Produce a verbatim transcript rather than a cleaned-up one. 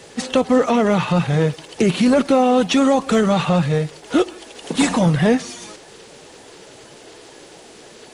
Stopper आ रहा है, एक ही लड़का जो रॉक कर रहा है। ये कौन है?